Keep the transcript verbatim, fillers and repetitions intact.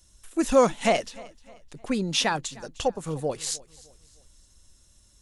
"With her head," the Queen shouted at the top of her voice.